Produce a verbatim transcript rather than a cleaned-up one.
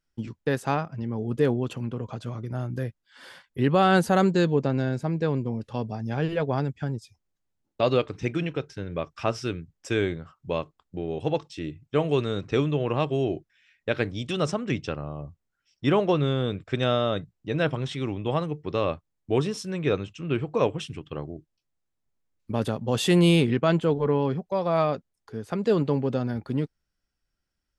육 대 사 아니면 오 대 오 정도로 가져가긴 하는데 일반 사람들보다는 삼 대 운동을 더 많이 하려고 하는 편이지. 나도 약간 대근육 같은 막 가슴, 등, 막 뭐 허벅지 이런 거는 대운동으로 하고 약간 이 두나 삼 두 있잖아. 이런 거는 그냥 옛날 방식으로 운동하는 것보다 머신 쓰는 게 나는 좀 더 효과가 훨씬 좋더라고. 맞아. 머신이 일반적으로 효과가 그 삼 대 운동보다는 근육